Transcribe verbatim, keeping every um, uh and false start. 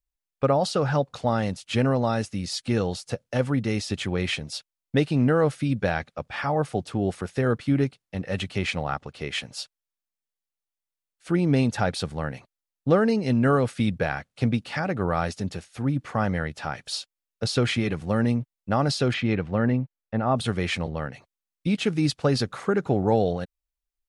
but also help clients generalize these skills to everyday situations, making neurofeedback a powerful tool for therapeutic and educational applications. Three main types of learning. Learning in neurofeedback can be categorized into three primary types: associative learning, non-associative learning, and observational learning. Each of these plays a critical role in